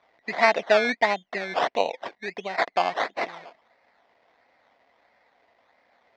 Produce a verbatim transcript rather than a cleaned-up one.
We've had a very bad day spot with the West Barsetshire.